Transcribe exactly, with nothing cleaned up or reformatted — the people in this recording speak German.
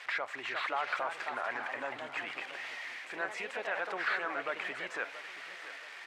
Wirtschaftliche Schlagkraft in einem Energiekrieg. Finanziert wird der Rettungsschirm über Kredite.